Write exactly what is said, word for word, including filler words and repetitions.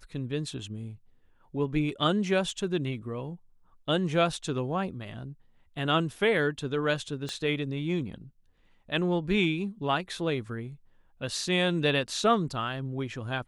convinces me, will be unjust to the Negro, unjust to the white man, and unfair to the rest of the state in the Union, and will be, like slavery, a sin that at some time we shall have